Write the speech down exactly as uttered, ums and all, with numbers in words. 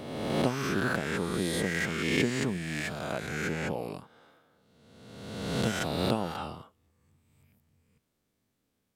当时感受是算是真正意义上感同身受了，但找不到他。